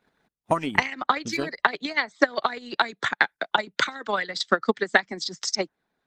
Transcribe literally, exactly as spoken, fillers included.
Honey. Um, I do it. I, yeah, so I I I parboil it for a couple of seconds just to take